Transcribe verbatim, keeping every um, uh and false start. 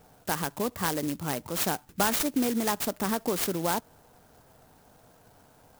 सप्ताहको थालनी भएको छ। वार्षिक मेलमिलाप सप्ताहको सुरुवात